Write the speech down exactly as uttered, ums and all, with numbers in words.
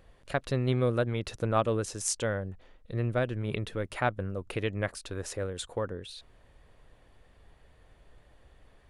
Captain Nemo led me to the Nautilus's stern and invited me into a cabin located next to the sailors' quarters.